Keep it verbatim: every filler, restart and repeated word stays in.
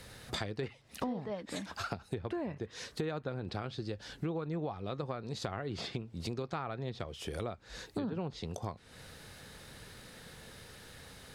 排队。哦，对对对，要排队，就要等很长时间。如果你晚了的话，你小孩已经已经都大了，念小学了，有这种情况。